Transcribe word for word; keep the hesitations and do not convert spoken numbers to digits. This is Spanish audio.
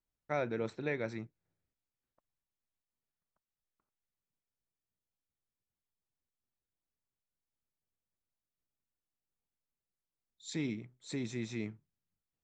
Ah, el de Lost Legacy. Sí, sí, sí, sí.